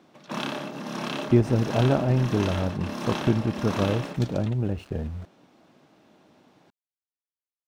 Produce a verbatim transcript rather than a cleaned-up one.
Ihr seid alle eingeladen, verkündete Ralf mit einem Lächeln.